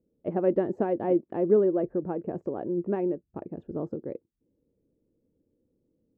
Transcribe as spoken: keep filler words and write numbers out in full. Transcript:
have I done, so I, I, I really like her podcast a lot, and the Magnet podcast was also great.